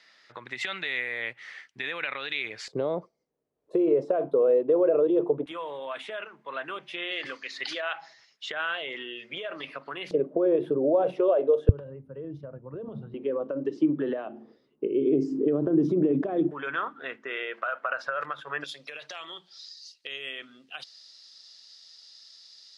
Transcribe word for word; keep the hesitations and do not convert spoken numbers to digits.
La competición de, de Débora Rodríguez, ¿no? Sí, exacto. Eh, Débora Rodríguez compitió ayer por la noche, lo que sería ya el viernes japonés, el jueves uruguayo. Hay doce horas de diferencia, recordemos, así que es bastante simple la es, es bastante simple el cálculo, ¿no? Este, para, para saber más o menos en qué hora estamos. Eh,